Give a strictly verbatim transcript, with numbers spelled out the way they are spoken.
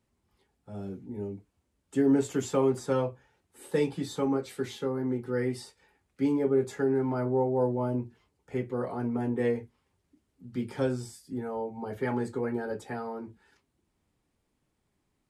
Uh, you know, dear Mister So-and-so, thank you so much for showing me grace. Being able to turn in my World War One paper on Monday because, you know, my family's going out of town.